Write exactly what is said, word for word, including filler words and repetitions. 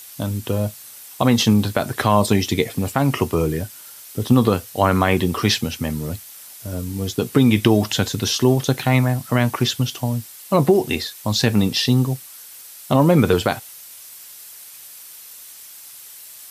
And uh, I mentioned about the cards I used to get from the fan club earlier, but another Iron Maiden Christmas memory um, was that Bring Your Daughter to the Slaughter came out around Christmas time. And I bought this on seven inch single. And I remember there was about